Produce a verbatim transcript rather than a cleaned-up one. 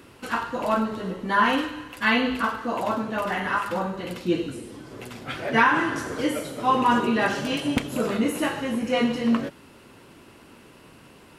Abgeordnete mit Nein, ein Abgeordneter oder eine Abgeordnete enthielten sich. Damit ist Frau Manuela Schwesig zur Ministerpräsidentin